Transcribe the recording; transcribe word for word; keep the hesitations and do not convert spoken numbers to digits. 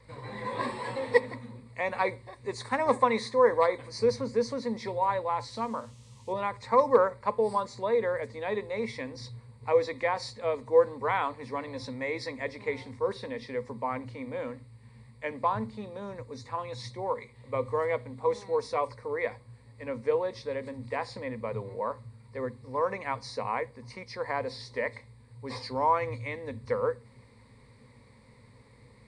And I, it's kind of a funny story, right? So this was, this was in July last summer. Well, in October, a couple of months later, at the United Nations, I was a guest of Gordon Brown, who's running this amazing Education First initiative for Ban Ki-moon. And Ban Ki-moon was telling a story about growing up in post-war South Korea in a village that had been decimated by the war. They were learning outside. The teacher had a stick, was drawing in the dirt.